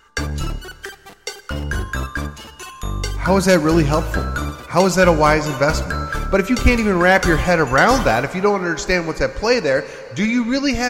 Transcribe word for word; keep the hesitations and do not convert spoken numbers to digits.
How is that really helpful? How is that a wise investment? But if you can't even wrap your head around that, if you don't understand what's at play there, do you really have